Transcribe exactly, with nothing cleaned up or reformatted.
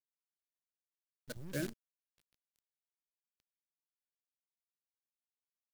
सकते हैं।